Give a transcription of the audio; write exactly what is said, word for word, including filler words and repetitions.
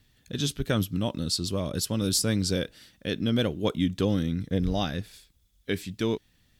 it just becomes monotonous as well. It's one of those things that it, no matter what you're doing in life, if you do it